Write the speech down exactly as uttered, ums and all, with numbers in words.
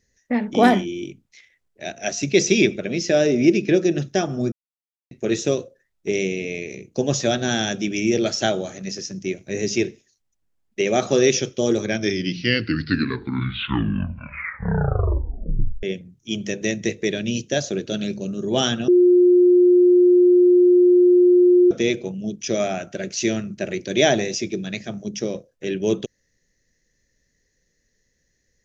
Tal cual. Y así que sí, para mí se va a dividir y creo que no está muy... Por eso, eh, cómo se van a dividir las aguas en ese sentido. Es decir, debajo de ellos todos los grandes dirigentes, viste que la provincia... Eh, intendentes peronistas, sobre todo en el conurbano, con mucha atracción territorial, es decir, que manejan mucho el voto